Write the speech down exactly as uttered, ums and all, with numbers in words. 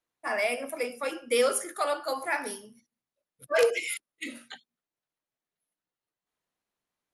Alegre, eu falei, foi Deus que colocou para mim. Foi